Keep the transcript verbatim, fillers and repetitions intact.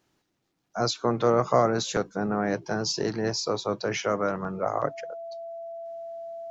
از کنترل خارج شد و نهایتا سیل احساساتش را بر من رها کرد.